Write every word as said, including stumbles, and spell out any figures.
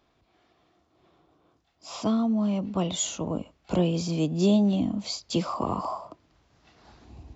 самое большое произведение в стихах